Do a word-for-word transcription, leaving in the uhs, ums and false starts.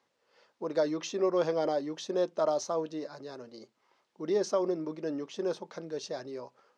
우리가 육신으로 행하나 육신에 따라 싸우지 아니하노니 우리의 싸우는 무기는 육신에 속한 것이 아니요